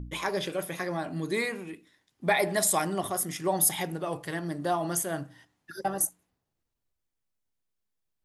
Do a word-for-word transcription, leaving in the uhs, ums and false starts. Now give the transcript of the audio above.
حاجه شغال في حاجه مع المدير، بعد نفسه عننا خالص، مش اللي هو مصاحبنا بقى والكلام من ده، ومثلا